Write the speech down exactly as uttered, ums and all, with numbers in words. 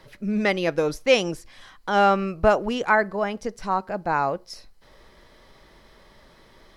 many of those things. Um, but we are going to talk about